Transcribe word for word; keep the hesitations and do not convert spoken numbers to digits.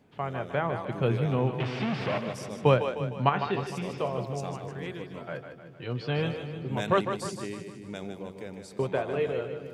Find that balance because, you know, it's seesaw. But my shit seesaw is more my creative side. You know what I'm saying? It's my personal. With that later.